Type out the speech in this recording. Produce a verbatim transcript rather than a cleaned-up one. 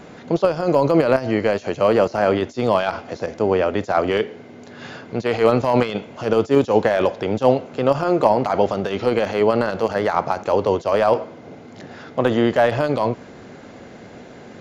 咁所以香港今日咧預計除咗有曬有熱之外啊，其實亦都會有啲驟雨。咁至於氣温方面，去到朝早嘅六點鐘，見到香港大部分地區嘅氣温咧都喺廿八九度左右。我哋預計香港